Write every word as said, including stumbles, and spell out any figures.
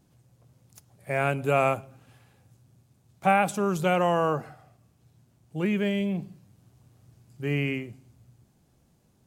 And uh, pastors that are leaving the